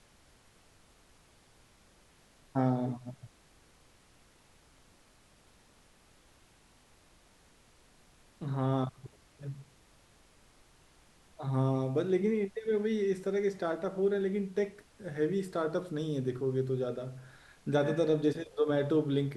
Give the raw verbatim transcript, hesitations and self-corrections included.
हाँ हाँ हाँ, बस लेकिन इंडिया में भाई इस तरह के स्टार्टअप हो रहे हैं, लेकिन टेक हैवी स्टार्टअप्स नहीं है देखोगे तो ज़्यादा। ज़्यादातर अब जैसे जोमेटो, ब्लिंकिट